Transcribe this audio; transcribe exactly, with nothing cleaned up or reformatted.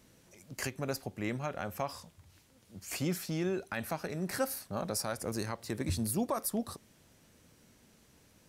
kriegt man das Problem halt einfach viel, viel einfacher in den Griff. Ne? Das heißt also, ihr habt hier wirklich einen super Zug